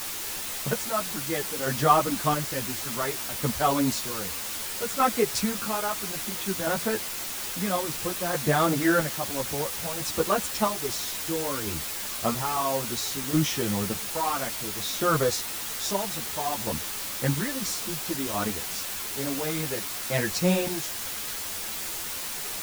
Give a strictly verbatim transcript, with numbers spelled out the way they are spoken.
Let's not forget that our job in content is to write a compelling story. Let's not get too caught up in the feature benefit. You can always put that down here in a couple of bullet points, but let's tell the story of how the solution or the product or the service solves a problem and really speak to the audience in a way that entertains,